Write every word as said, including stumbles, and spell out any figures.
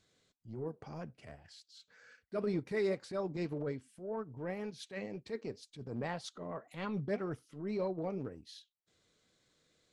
your podcasts. W K X L gave away four grandstand tickets to the NASCAR Ambetter three oh one race.